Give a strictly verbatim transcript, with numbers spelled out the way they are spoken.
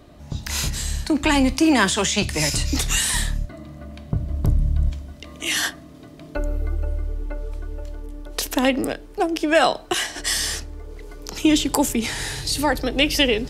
Toen kleine Tina zo ziek werd. Ja. Het spijt me. Dank je wel. Hier is je koffie. Zwart met niks erin.